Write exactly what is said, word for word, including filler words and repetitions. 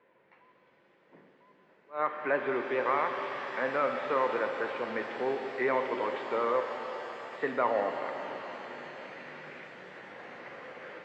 Place de l'Opéra, un homme sort de la station de métro et entre au drugstore. C'est le baron.